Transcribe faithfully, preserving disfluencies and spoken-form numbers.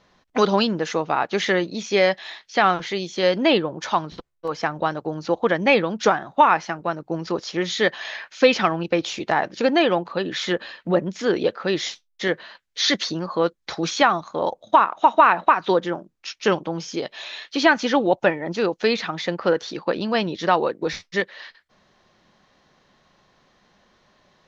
我同意你的说法，就是一些像是一些内容创作相关的工作，或者内容转化相关的工作，其实是非常容易被取代的。这个内容可以是文字，也可以是是视频和图像和画画画画作这种这种东西。就像其实我本人就有非常深刻的体会，因为你知道我我是